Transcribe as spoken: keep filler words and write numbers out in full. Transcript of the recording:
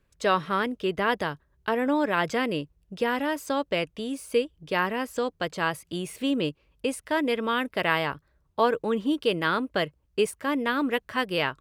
चौहान के दादा अर्णोराजा ने ग्यारह सौ पैंतीस से ग्यारह सौ पचास ईस्वी में इसका निर्माण कराया और उन्हीं के नाम पर इसका नाम रखा गया।